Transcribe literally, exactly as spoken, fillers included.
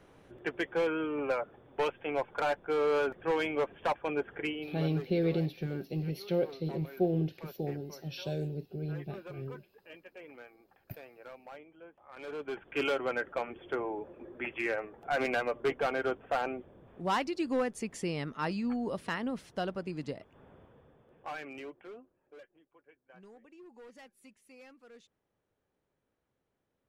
Typical uh, bursting of crackers, throwing of stuff on the screen. Playing period instruments in historically informed performance are shown with green background. Entertainment thing, you know, mindless. Anirudh is killer when it comes to B G M. I mean, I'm a big Anirudh fan. Why did you go at six a.m? Are you a fan of Thalapathy Vijay? I'm neutral. Let me put it that Nobody way. Who goes at six a.m. for a sh-